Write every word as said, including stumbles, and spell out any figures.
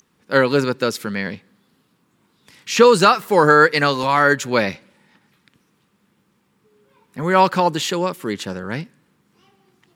or Elizabeth does for Mary. Shows up for her in a large way. And we're all called to show up for each other, right?